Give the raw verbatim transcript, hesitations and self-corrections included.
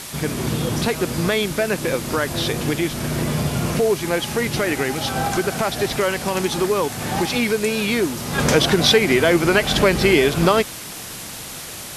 can take the main benefit of Brexit, which is forging those free trade agreements with the fastest growing economies of the world, which even the E U has conceded over the next twenty years. nine